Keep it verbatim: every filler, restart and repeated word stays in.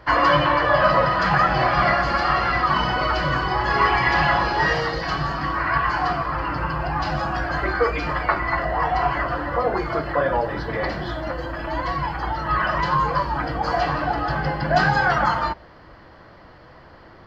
Hey, Cookie, why don't we quit playing all these games?